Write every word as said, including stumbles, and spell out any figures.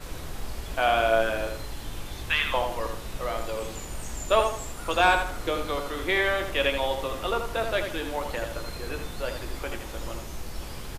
uh, stay longer around those. So for that, go go through here, getting also a little. That's actually more cast damage here. This is actually twenty percent one.